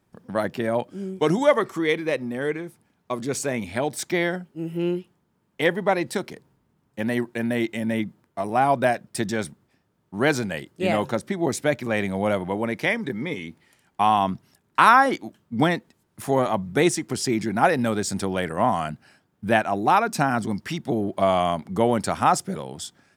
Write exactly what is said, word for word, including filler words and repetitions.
Raquel. Mm-hmm. But whoever created that narrative of just saying health scare, mm-hmm. everybody took it, and they and they and they allowed that to just resonate, you yeah. know, because people were speculating or whatever. But when it came to me, um, I went for a basic procedure, and I didn't know this until later on, that a lot of times when people um, go into hospitals,